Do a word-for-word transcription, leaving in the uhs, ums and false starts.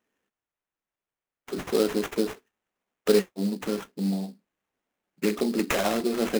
pues, todas estas preguntas como bien complicadas, o sea,